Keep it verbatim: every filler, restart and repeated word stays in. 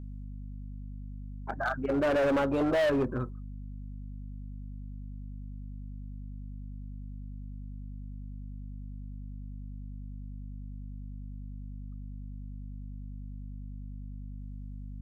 ada agenda dalam agenda gitu.